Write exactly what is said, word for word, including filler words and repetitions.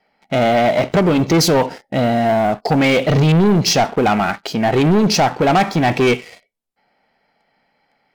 eh, è proprio inteso eh, come rinuncia a quella macchina, rinuncia a quella macchina che